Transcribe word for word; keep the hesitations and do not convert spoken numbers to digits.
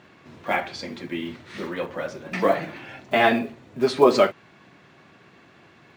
practicing to be the real president. Right. And this was a